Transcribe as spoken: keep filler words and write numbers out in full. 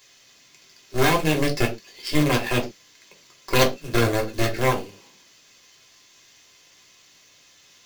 Wong admitted he might have got the date wrong.